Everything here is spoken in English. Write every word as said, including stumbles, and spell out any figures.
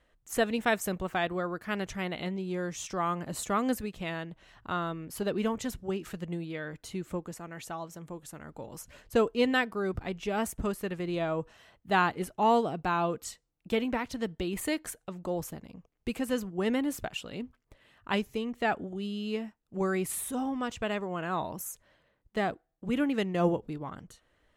seventy-five Simplified, where we're kind of trying to end the year strong, as strong as we can, um, so that we don't just wait for the new year to focus on ourselves and focus on our goals. So in that group, I just posted a video that is all about getting back to the basics of goal setting. Because as women especially, I think that we worry so much about everyone else that we don't even know what we want.